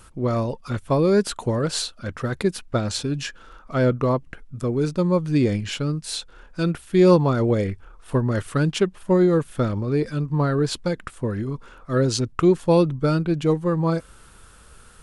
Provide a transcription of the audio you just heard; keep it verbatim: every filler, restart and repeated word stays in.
Well, I follow its course, I track its passage, I adopt the wisdom of the ancients, and feel my way, for my friendship for your family and my respect for you are as a twofold bandage over my